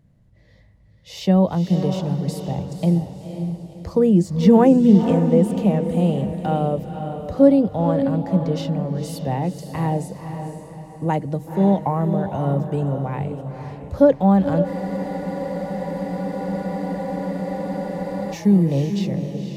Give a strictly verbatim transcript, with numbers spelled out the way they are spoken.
Show unconditional respect. And please join me in this campaign of putting on unconditional respect as like the full armor of being a wife. Put on un- true nature.